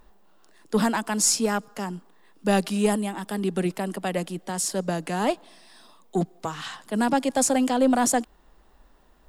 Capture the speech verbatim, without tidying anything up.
Tuhan akan siapkan bagian yang akan diberikan kepada kita sebagai upah. Kenapa kita seringkali merasa